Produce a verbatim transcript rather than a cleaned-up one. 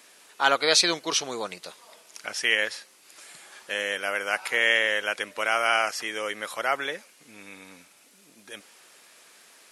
a lo que había sido un curso muy bonito. Así es. Eh, la verdad es que la temporada ha sido inmejorable.